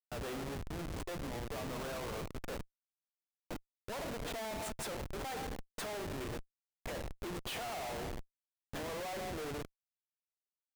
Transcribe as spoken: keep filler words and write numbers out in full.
Uh, they use signals on the railroad. What are the chances? So if I told you that in Charles, more likely